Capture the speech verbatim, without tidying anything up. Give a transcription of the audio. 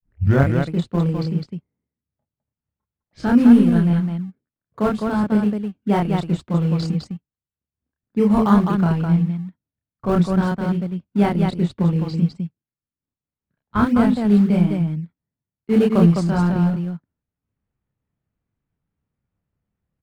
Järjestyspoliisi. Sami Niiranen. Konstaapeli, järjestyspoliisi. Juho Antikainen. Konstaapeli, järjestyspoliisi. Anders Lindén. Ylikomissaario.